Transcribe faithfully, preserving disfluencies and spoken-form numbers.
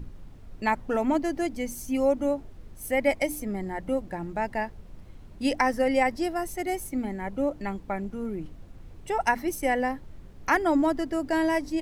Nakplɔ mɔdodo dzesiwo ɖo se ɖe esime nàɖo Gambaga. Yi azɔlia dzi va se ɖe esime nàɖo Nankpanduri. Tso afi sia la, anɔ mɔdodo gã la dzi